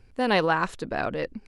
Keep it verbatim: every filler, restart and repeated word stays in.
Then I laughed about it.